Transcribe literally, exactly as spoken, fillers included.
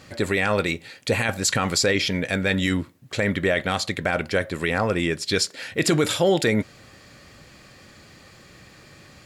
objective reality to have this conversation, and then you claim to be agnostic about objective reality. It's just, it's a withholding.